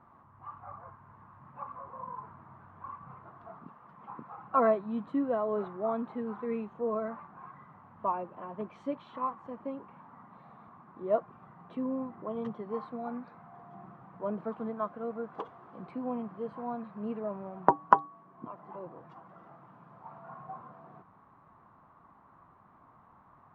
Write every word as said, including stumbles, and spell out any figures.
Alright, YouTube, that was one, two, three, four, five, and I think six shots, I think. Yep. Two went into this one. One, the first one didn't knock it over. And two went into this one. Neither of them knocked it over.